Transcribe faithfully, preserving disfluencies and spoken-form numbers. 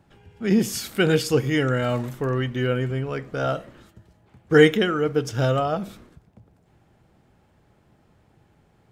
Please finish looking around before we do anything like that. Break it, rip its head off.